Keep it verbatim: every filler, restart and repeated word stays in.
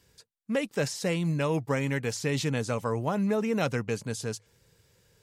Make the same no-brainer decision as over one million other businesses.